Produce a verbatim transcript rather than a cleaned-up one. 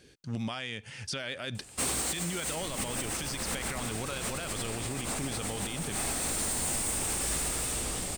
my so I, I didn't knew at all about your physics background and whatever. So I was really curious about the interview.